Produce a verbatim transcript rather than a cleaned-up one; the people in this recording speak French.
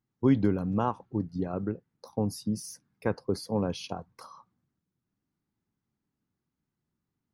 Rue de la Mare au Diable, trente-six, quatre cents La Châtre